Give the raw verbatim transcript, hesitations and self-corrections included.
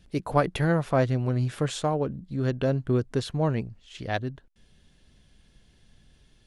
It quite terrified him when he first saw what you had done to it this morning," she added.